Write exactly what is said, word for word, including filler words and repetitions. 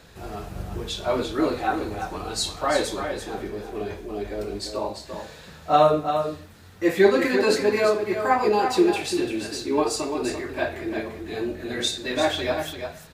uh, which I was really happy with. When I was surprised when I was happy with when I when I got it installed. Um, um, if you're looking at this video, you're probably not too interested in this. You want something that your pet can do, and, and there's they've actually got.